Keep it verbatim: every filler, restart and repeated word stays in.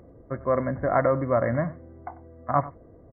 Requirements Adobe പറയുന്നത്.